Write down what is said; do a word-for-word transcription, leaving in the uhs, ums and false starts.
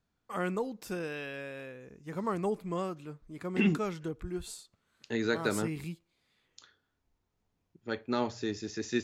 un autre... Il euh, y a comme un autre mode, là. Il y a comme une coche de plus. Exactement. En série. Fait que non, c'est, c'est, c'est, c'est,